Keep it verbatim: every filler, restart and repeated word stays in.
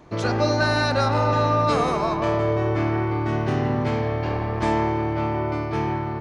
trouble at all.